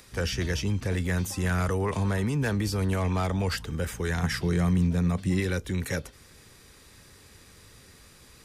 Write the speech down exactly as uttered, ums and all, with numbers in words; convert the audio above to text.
mesterséges intelligenciáról, amely minden bizonnyal már most befolyásolja a mindennapi életünket.